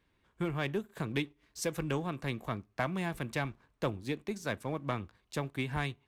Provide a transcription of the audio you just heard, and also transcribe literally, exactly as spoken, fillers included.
Huyện Hoài Đức khẳng định sẽ phấn đấu hoàn thành khoảng tám mươi hai phần trăm tổng diện tích giải phóng mặt bằng trong quý hai